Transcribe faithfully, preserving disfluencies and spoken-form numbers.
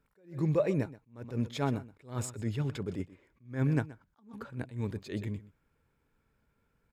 ꯀꯔꯤꯒꯨꯝꯕ ꯑꯩꯅ ꯃꯇꯝ ꯆꯥꯅ ꯀ꯭ꯂꯥꯁ ꯑꯗꯨ ꯌꯥꯎꯗ꯭ꯔꯕꯗꯤ ꯃꯦꯝꯅ ꯑꯃꯨꯛ ꯍꯟꯅ ꯑꯩꯉꯣꯟꯗ ꯆꯩꯒꯅꯤ꯫